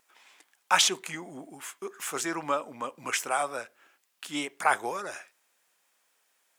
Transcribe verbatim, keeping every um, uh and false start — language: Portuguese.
Acham que o, o, fazer uma, uma, uma estrada que é para agora